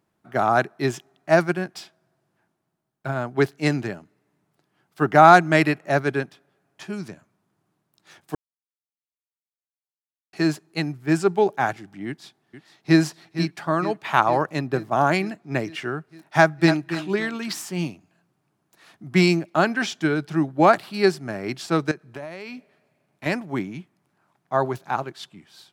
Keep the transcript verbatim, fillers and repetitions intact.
God is evident uh, within them, for God made it evident to them. For His invisible attributes, His eternal power and divine nature have been clearly seen, being understood through what He has made, so that they and we are without excuse.